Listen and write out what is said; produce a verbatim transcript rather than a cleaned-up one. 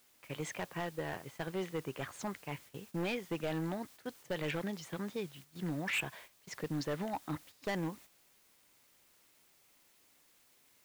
que l'escapade des serveuses et des garçons de café, mais également toute la journée du samedi et du dimanche, puisque nous avons un piano